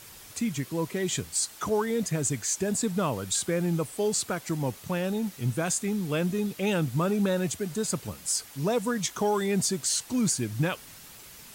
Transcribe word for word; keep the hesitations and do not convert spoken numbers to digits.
Strategic locations. Corient has extensive knowledge spanning the full spectrum of planning, investing, lending, and money management disciplines. Leverage Corient's exclusive network.